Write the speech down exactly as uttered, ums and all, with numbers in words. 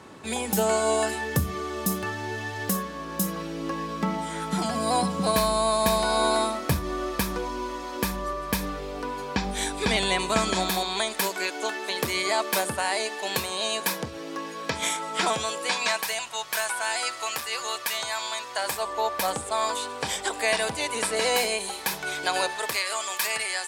Me doy. Oh, oh. Me lembro no momento que tu pedia pra sair comigo. Eu não tinha tempo pra sair contigo, tinha muitas ocupações. Eu quero te dizer, não é porque eu não queria